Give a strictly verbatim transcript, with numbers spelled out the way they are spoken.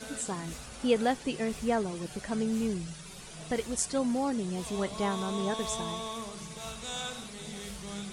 Inside, he had left the earth yellow with the coming noon, but it was still morning as he went down on the other side.